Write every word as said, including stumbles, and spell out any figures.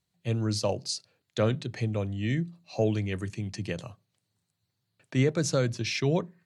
and results don't depend on you holding everything together. The episodes are short